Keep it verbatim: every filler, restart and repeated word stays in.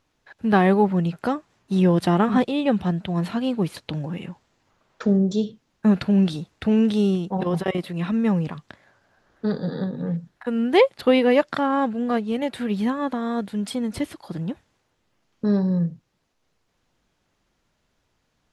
근데 알고 보니까 이 여자랑 한 응. 일 년 반 동안 사귀고 있었던 거예요. 동기? 응, 동기. 동기 어, 여자애 중에 한 명이랑. 응, 응, 응, 응. 근데 저희가 약간 뭔가 얘네 둘 이상하다 눈치는 챘었거든요? 응.